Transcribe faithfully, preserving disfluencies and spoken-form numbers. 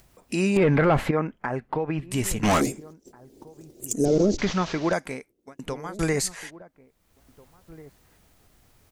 Y en relación al COVID diecinueve, la verdad es que es una figura que cuanto más les